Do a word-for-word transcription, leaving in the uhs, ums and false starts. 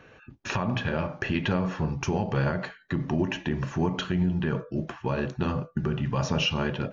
Pfandherr Peter von Thorberg gebot dem Vordringen der Obwaldner über die Wasserscheide